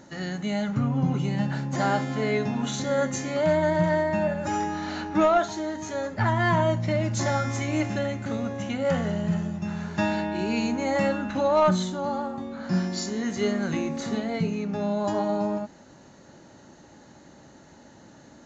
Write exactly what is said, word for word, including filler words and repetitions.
思念如烟，它飞舞射天。若是真爱，配尝几分苦甜。一念婆娑，时间里推磨。